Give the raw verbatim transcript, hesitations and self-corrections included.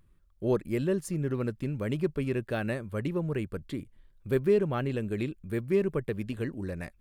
ஓர் LLC நிறுவனத்தின் வணிகப் பெயருக்கான வடிவமுறை பற்றி வெவ்வேறு மாநிலங்களில் வெவ்வேறுபட்ட விதிகள் உள்ளன.